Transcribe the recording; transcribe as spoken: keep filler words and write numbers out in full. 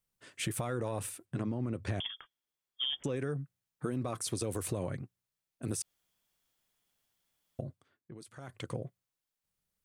She fired off in a moment of panic. Later, her inbox was overflowing, and the it was practical.